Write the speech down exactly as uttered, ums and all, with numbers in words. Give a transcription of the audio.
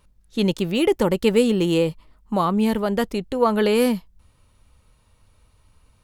இன்னைக்கு வீடு தொடைக்கவே இல்லையே, மாமியார் வந்தா திட்டுவாங்களே.